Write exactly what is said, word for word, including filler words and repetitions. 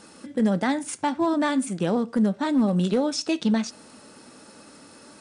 のダンスパフォーマンスで多くのファンを魅了してきました。